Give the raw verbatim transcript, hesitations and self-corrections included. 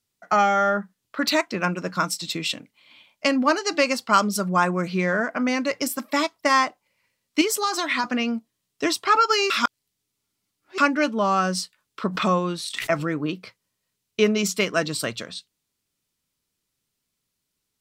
are protected under the Constitution. And one of the biggest problems of why we're here, Amanda, is the fact that these laws are happening. There's probably one hundred laws proposed every week in these state legislatures.